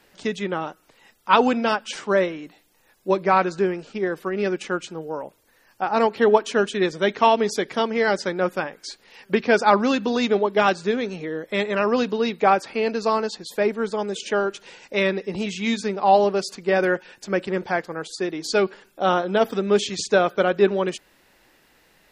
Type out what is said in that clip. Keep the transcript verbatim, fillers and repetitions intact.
Kid you not. I would not trade what God is doing here for any other church in the world. I don't care what church it is. If they called me and said, come here, I'd say, no thanks. Because I really believe in what God's doing here. And, and I really believe God's hand is on us. His favor is on this church. And, and He's using all of us together to make an impact on our city. So uh, enough of the mushy stuff, but I did want to